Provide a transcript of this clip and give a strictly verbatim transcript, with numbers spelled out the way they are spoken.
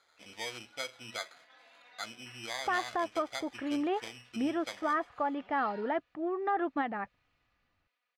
Pasta ससको क्रिमले मेरो श्वास कलिकाहरूलाई पूर्ण रूपमा ढाक।